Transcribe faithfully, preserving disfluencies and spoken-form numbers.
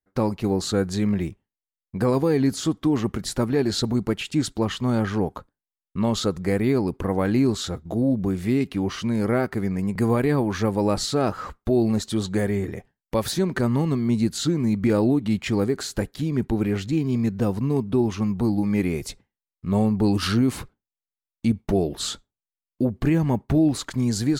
отталкивался от земли. Голова и лицо тоже представляли собой почти сплошной ожог. Нос отгорел и провалился, губы, веки, ушные раковины, не говоря уже о волосах, полностью сгорели. По всем канонам медицины и биологии человек с такими повреждениями давно должен был умереть. Но он был жив и полз. Упрямо полз к неизвестному